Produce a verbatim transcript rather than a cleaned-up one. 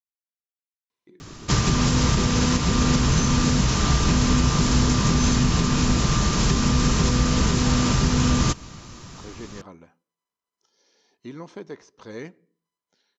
Très général. Ils l'ont fait exprès